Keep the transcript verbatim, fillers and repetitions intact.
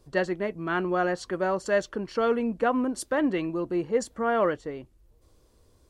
Designate Manuel Esquivel says controlling government spending will be his priority.